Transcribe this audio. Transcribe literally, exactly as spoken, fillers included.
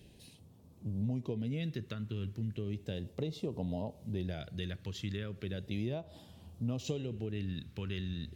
muy conveniente, tanto desde el punto de vista del precio como de la, de la posibilidad de operatividad, no solo por el, por el